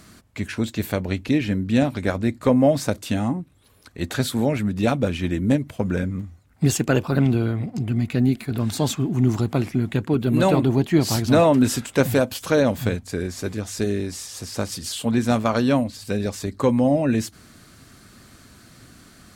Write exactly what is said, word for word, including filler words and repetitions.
quelque chose qui est fabriqué, j'aime bien regarder comment ça tient. Et très souvent, je me dis, ah bah j'ai les mêmes problèmes. Mais c'est pas des problèmes de, de mécanique dans le sens où vous n'ouvrez pas le, le capot d'un moteur non, de voiture, par exemple. Non, mais c'est tout à fait abstrait, en fait. C'est, c'est-à-dire, c'est, c'est ça, ce sont des invariants. C'est-à-dire, c'est comment les